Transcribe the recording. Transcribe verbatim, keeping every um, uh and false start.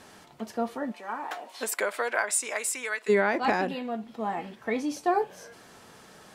Let's go for a drive. Let's go for a drive. See, I see you right there. Your iPad. What game would play? Crazy Starts?